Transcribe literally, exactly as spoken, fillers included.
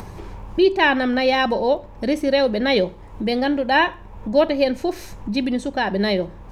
ɓitanam nayaɓo o resi rewɓe nayo ɓe ganduɗa goto hen foof jibini sukaɓe nayo